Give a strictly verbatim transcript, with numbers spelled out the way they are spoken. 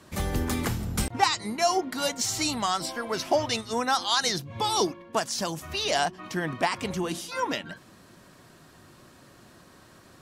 That no-good sea monster was holding Una on his boat, but Sophia turned back into a human.